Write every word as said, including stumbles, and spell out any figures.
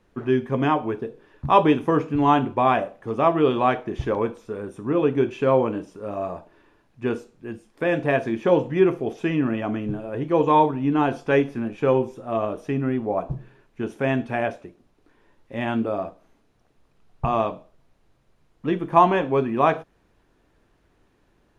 do come out with it, I'll be the first in line to buy it, because I really like this show. It's uh, it's a really good show, and it's uh, just it's fantastic. It shows beautiful scenery. I mean, uh, he goes all over the United States, and it shows uh, scenery what just fantastic. And uh, uh, leave a comment whether you like.